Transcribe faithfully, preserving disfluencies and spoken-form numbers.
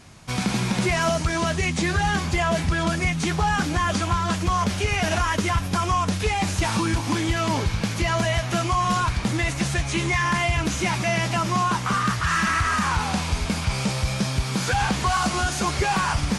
Делать было нечего, делать было нечего. Нажимала кнопки ради остановки. Всякую хуйню делает оно. Вместе сочиняем всякое говно.